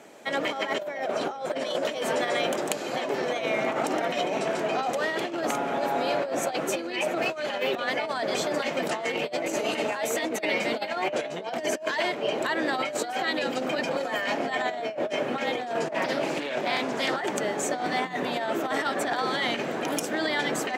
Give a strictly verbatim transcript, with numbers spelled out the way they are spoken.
And I'll call back for all the main kids, and then I then from there. Uh, what happened was with me was like two weeks before the final audition, like with all the kids, I sent in a video because I I don't know, it was just kind of a quick little thing that I wanted to do, and they liked it, so they had me uh, fly out to L A. It was really unexpected.